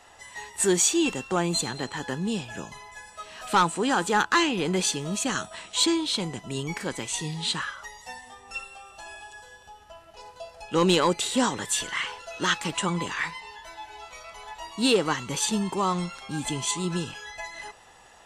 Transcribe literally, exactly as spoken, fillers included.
仔细地端详着他的面容，仿佛要将爱人的形象深深地铭刻在心上。罗密欧跳了起来，拉开窗帘儿。夜晚的星光已经熄灭，